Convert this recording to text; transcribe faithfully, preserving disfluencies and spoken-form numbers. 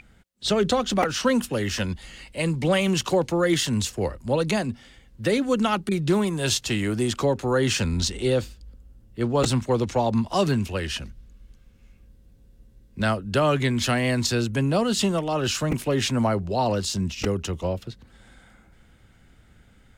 So he talks about shrinkflation and blames corporations for it. Well, again, they would not be doing this to you, these corporations, if it wasn't for the problem of inflation. Now, Doug in Cheyenne says, been noticing a lot of shrinkflation in my wallet since Joe took office.